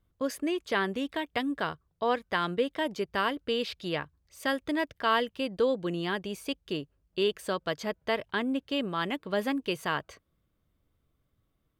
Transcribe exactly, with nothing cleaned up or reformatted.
उसने चाँदी का टंका और ताँबे का जिताल पेश किया, सल्तनत काल के दो बुनियादी सिक्के, एक सौ पचहत्तर अन्न के मानक वज़न के साथ।